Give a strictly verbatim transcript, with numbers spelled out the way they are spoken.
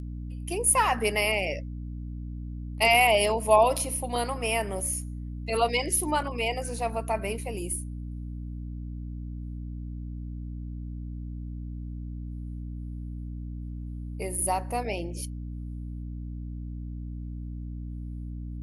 Quem sabe, né? É, eu volte fumando menos. Pelo menos fumando menos eu já vou estar bem feliz. Exatamente.